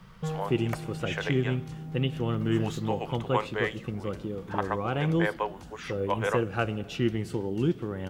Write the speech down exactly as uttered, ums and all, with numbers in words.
fittings for say tubing. Then if you want to move into more complex, you've got your things like your, your right angles. So instead of having a tubing sort of loop around,